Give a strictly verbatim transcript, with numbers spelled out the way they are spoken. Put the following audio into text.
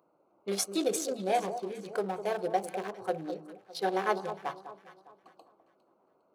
Le style est similaire à celui du commentaire de Bhaskara Ier sur l'Aravyanta.